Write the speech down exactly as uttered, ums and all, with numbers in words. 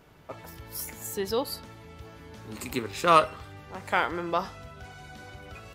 Scissors? You could give it a shot. I can't remember.